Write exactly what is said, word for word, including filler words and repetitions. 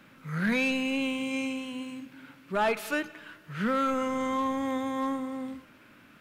Green, right foot, room.